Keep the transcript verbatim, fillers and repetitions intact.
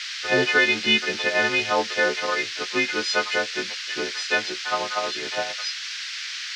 Penetrating deep into enemy-held territory, the fleet was subjected to extensive kamikaze attacks.